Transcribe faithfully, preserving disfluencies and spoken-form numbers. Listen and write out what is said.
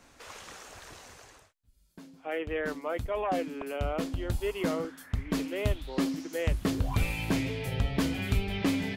Hi there, Michael. I love your videos. You the man, boy. You the man.